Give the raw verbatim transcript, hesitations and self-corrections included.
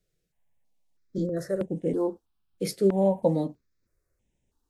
y no se recuperó. Estuvo como